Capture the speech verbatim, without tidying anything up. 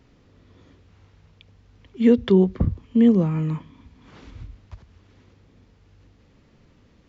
ютуб милана